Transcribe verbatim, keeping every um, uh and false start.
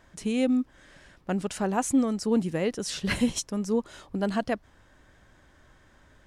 Themen, man wird verlassen und so und die Welt ist schlecht und so. Und dann hat der